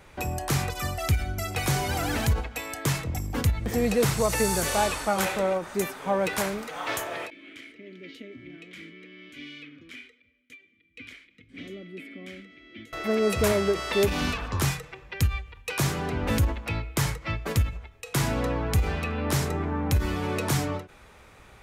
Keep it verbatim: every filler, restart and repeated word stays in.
We just swapped in the back bumper of this Huracan. Okay, the shape now. I love this car. I think it's gonna look good.